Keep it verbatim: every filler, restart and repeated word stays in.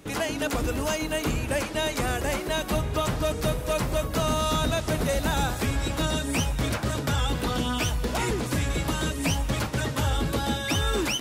పగలు అయిన ఈడైనా యాడైనా గొప్ప పెట్టేలా